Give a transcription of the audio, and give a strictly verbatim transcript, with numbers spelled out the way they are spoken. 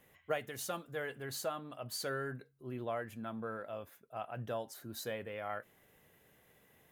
Right. There's some there there's some absurdly large number of uh, adults who say they are